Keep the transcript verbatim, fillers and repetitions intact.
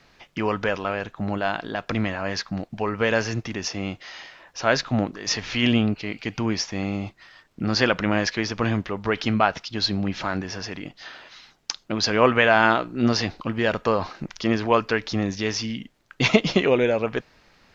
y volverla a ver como la, la primera vez, como volver a sentir ese, ¿sabes? Como ese feeling que, que tuviste, no sé, la primera vez que viste, por ejemplo, Breaking Bad, que yo soy muy fan de esa serie. Me gustaría volver a, no sé, olvidar todo. ¿Quién es Walter? ¿Quién es Jesse? Y volver a repetir.